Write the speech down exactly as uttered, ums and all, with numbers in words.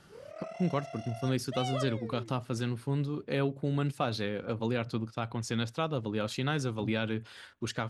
Concordo, porque no fundo é isso que tu estás a dizer. O que o carro está a fazer, no fundo, é o que o humano faz: é avaliar tudo o que está a acontecer na estrada, avaliar os sinais, avaliar os carros